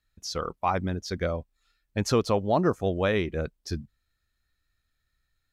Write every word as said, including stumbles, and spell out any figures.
or five minutes ago. And so it's a wonderful way to, to